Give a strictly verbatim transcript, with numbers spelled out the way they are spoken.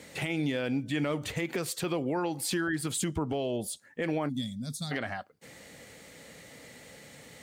Tanya, you know, take us to the World Series of Super Bowls in one game. That's not going to happen.